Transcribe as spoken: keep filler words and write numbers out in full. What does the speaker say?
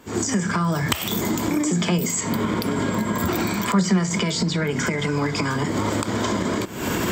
It's his collar. It's his case. Force Investigation's already cleared him working on it.